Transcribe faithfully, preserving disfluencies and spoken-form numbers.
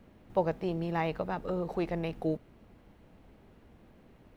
ปกติมีอะไรก็แบบเออคุยกันในกลุ่ม